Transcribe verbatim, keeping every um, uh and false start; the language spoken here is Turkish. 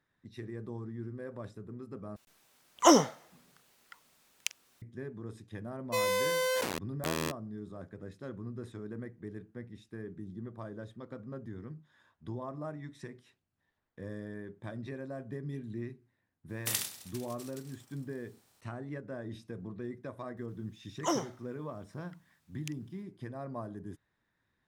İçeriye doğru yürümeye başladığımızda ben burası kenar mahalle. Bunu nereden anlıyoruz arkadaşlar? Bunu da söylemek, belirtmek, işte bilgimi paylaşmak adına diyorum. Duvarlar yüksek, e, pencereler demirli ve duvarların üstünde tel ya da işte burada ilk defa gördüğüm şişe kırıkları varsa bilin ki kenar mahallede.